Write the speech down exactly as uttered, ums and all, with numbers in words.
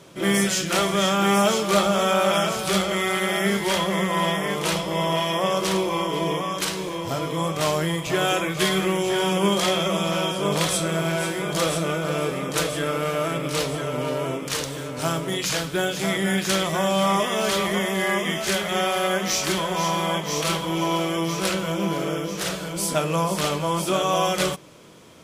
میشنوم وقت میبارو هر گناهی کردی رو از حسین بر نگردم همیشه دقیقه هایی که اشیام رو بوده سلام اما دار